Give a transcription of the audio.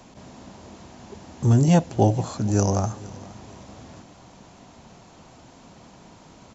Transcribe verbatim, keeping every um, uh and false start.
мне плохо дела